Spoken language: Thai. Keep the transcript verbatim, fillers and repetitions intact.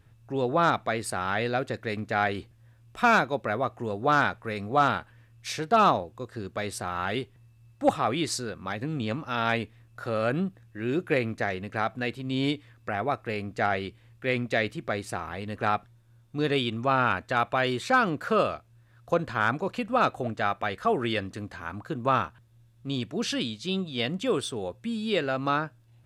กลัวว่าไปสายแล้วจะเกรงใจผ้าก็แปลว่ากลัวว่าเกรงว่า迟到ก็คือไปสาย不好意思หมายถึงเหนียมอายเขินหรือเกรงใจนะครับในที่นี้แปลว่าเกรงใจเกรงใจที่ไปสายนะครับเมื่อได้ยินว่าจะไปช่างเคอคนถามก็คิดว่าคงจะไปเข้าเรียนจึงถามขึ้นว่า你不是已经研究所毕业了吗